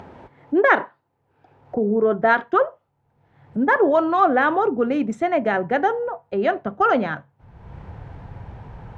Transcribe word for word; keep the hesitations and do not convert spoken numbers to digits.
Ndar ko wuro dartol. Ndar wonno laamorgo leydi Sénégal gadanno e yonta colonial.